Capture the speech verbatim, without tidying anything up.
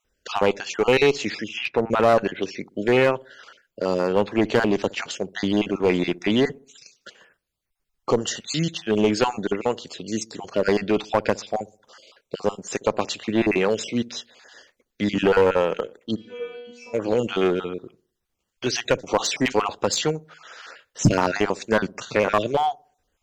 le travail est assuré, si je, si je tombe malade, je suis couvert. Euh, dans tous les cas, les factures sont payées, le loyer est payé. Comme tu dis, tu donnes l'exemple de gens qui te disent qu'ils vont travailler deux, trois, quatre ans dans un secteur particulier et ensuite ils, euh, ils, ils changeront de, de secteur pour pouvoir suivre leur passion. Ça arrive au final très rarement.